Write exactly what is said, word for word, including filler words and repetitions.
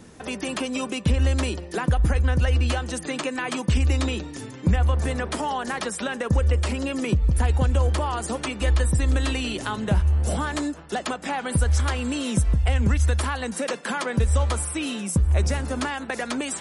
Be thinking you be killing me like a pregnant lady. I'm just thinking, are you kidding me? Never been a pawn, I just learned it with the king in me. Taekwondo bars, hope you get the simile. I'm the one, like my parents are Chinese. Enrich the talent to the current, it's overseas. A gentleman better miss